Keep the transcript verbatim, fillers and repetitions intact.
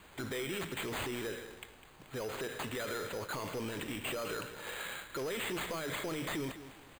debatey, but you'll see that they'll fit together, they'll complement each other. Galatians five twenty-two